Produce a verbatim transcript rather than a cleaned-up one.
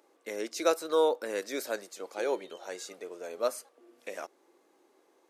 いちがつのじゅうさんにちの火曜日の配信でございます。